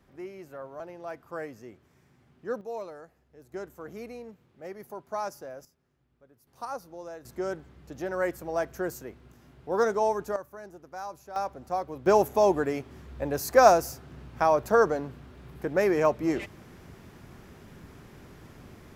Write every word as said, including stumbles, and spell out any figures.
These are running like crazy. Your boiler is good for heating, maybe for process, but it's possible that it's good to generate some electricity. We're going to go over to our friends at the Valve Shop and talk with Bill Fogarty and discuss how a turbine could maybe help you.